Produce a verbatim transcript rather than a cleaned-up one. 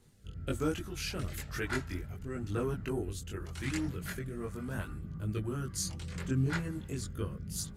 A vertical shaft triggered the upper and lower doors to reveal the figure of a man and the words, "Dominion is God's."